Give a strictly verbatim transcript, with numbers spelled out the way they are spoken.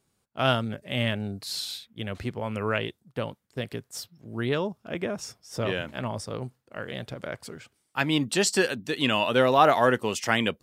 Um, and, you know, people on the right don't think it's real, I guess. So, yeah. And also are anti-vaxxers. I mean, just to, you know, there are a lot of articles trying to